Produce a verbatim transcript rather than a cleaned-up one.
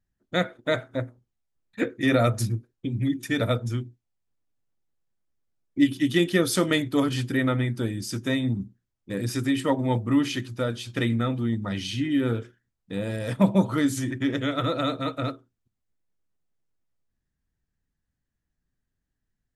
Irado. Muito irado. E, e quem que é o seu mentor de treinamento aí? Você tem, é, você tem tipo, alguma bruxa que tá te treinando em magia? É, alguma coisa assim.